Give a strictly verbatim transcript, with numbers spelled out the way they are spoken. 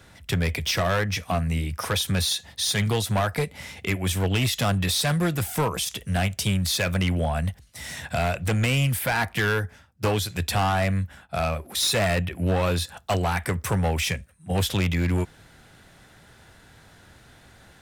to make a charge on the Christmas singles market. It was released on December the first, nineteen seventy-one. Uh, the main factor those at the time uh, said was a lack of promotion, mostly due to